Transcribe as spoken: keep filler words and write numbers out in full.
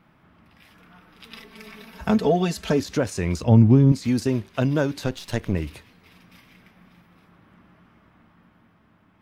And always place dressings on wounds using a no-touch technique.